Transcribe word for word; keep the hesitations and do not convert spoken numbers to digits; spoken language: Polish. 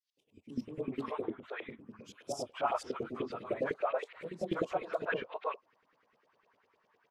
budowaniu tutaj z prac procedur i tak dalej. I fajnie zapytać o to,